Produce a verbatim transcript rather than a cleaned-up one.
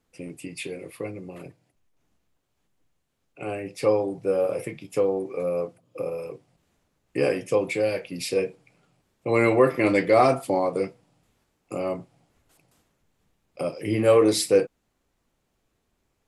teacher and a friend of mine. I told, uh, I think he told, uh, uh, yeah, he told Jack, he said, when we were working on The Godfather, um, uh, he noticed that